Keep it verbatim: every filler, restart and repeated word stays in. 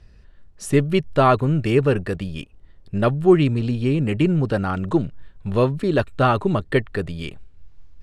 செவ்வித் தாகுந் தேவர் கதியே நவ்வொழி மிலியே நெடின்முத நான்கும் வவ்வி லஃதாகு மக்கட் கதியே.